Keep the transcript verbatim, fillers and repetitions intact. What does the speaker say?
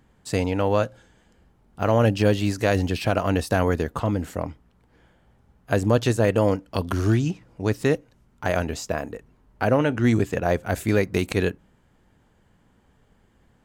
saying, you know what? I don't want to judge these guys and just try to understand where they're coming from. As much as I don't agree with it, I understand it. I don't agree with it. I I feel like they could